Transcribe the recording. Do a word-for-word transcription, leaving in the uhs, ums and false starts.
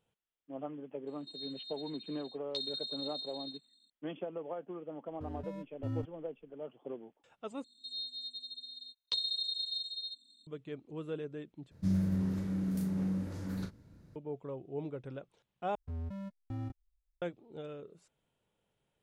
نو الحمدلله تقریبا چې مشپغو میشنه وکړه د ختمرات روان دي ان شاء الله بغای ټول ته مکمل مدد ان شاء الله کوشش وکړو چې د لاس خراب وکړو اصل بکه وزلې د وبوکړو اوم غټله